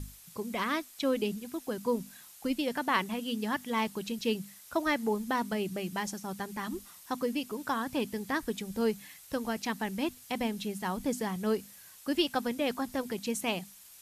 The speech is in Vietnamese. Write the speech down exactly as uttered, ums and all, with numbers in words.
cũng đã trôi đến những phút cuối cùng. Quý vị và các bạn hãy ghi nhớ hotline của chương trình không hai bốn ba bảy bảy ba sáu sáu tám tám, hoặc quý vị cũng có thể tương tác với chúng tôi thông qua trang fanpage ép em chín sáu Thời sự Hà Nội. Quý vị có vấn đề quan tâm cần chia sẻ,